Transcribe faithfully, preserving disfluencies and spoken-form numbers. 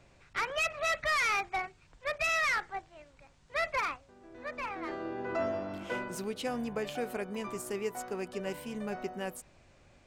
А мне такая, ну дай лапотинка, ну дай, ну дай лапотинка. Звучал небольшой фрагмент из советского кинофильма «пятнадцать